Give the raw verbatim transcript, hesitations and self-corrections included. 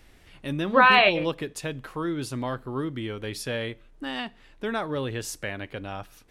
And then when right. people look at Ted Cruz and Marco Rubio, they say, nah, they're not really Hispanic enough.